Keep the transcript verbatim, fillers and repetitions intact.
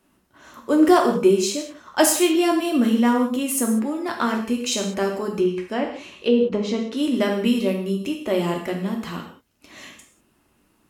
उनका उद्देश्य ऑस्ट्रेलिया में महिलाओं की संपूर्ण आर्थिक क्षमता को देखकर एक दशक की लंबी रणनीति तैयार करना था।